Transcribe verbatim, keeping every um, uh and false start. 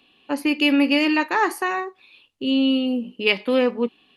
Así que me quedé en la casa y, y estuve pucha,